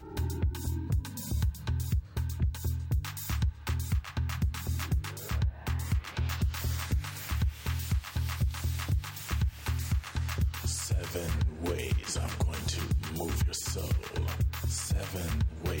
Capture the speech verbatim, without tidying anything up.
Seven ways I'm going to move your soul. Seven ways.